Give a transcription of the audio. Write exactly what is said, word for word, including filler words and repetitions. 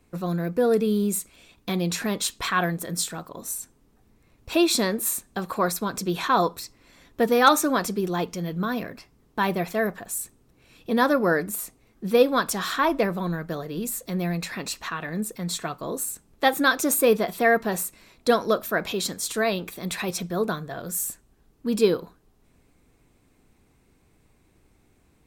vulnerabilities, and entrenched patterns and struggles. Patients, of course, want to be helped, but they also want to be liked and admired by their therapists. In other words, they want to hide their vulnerabilities and their entrenched patterns and struggles. That's not to say that therapists don't look for a patient's strength and try to build on those. We do.